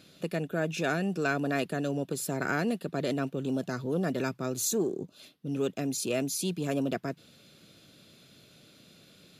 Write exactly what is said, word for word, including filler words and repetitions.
Tekan kerajaan telah menaikkan umur persaraan kepada enam puluh lima tahun adalah palsu. Menurut M C M C, pihaknya mendapat